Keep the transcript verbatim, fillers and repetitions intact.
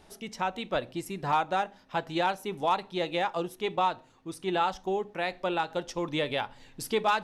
उसकी छाती पर किसी धारदार हथियार से वार किया गया और उसके बाद उसकी लाश को ट्रैक पर लाकर छोड़ दिया गया। इसके बाद